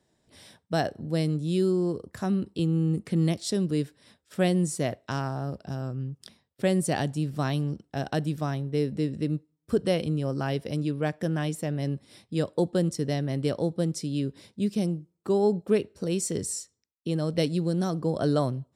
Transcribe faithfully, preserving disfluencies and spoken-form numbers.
But when you come in connection with friends that are um, friends that are divine, uh, are divine, they, they they put that in your life, and you recognize them, and you're open to them, and they're open to you. You can go great places, you know, that you will not go alone.